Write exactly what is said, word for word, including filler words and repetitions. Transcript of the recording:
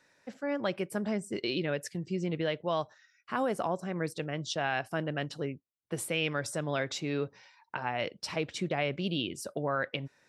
different. Like it's sometimes, you know, it's confusing to be like, well, how is Alzheimer's dementia fundamentally the same or similar to uh, type two diabetes or